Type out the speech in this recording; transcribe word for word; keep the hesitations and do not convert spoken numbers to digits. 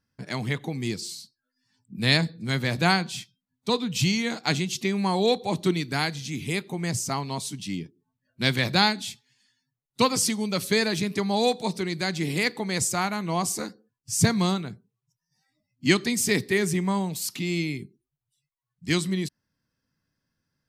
é um recomeço, né? Não é verdade? Todo dia a gente tem uma oportunidade de recomeçar o nosso dia, não é verdade? Toda segunda-feira a gente tem uma oportunidade de recomeçar a nossa semana. E eu tenho certeza, irmãos, que Deus ministrou